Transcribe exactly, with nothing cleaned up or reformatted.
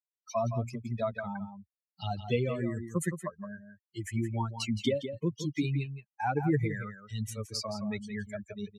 cloud bookkeeping dot com. Uh, they are your perfect partner if you want to get bookkeeping out of your hair and focus on making your company